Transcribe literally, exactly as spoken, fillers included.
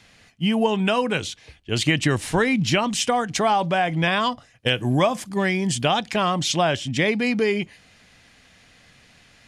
You will notice. Just get your free Jumpstart trial bag now at roughgreens.com slash JBB.